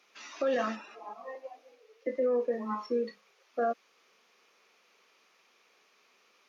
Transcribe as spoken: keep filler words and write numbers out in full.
Hola, ¿qué tengo que decir?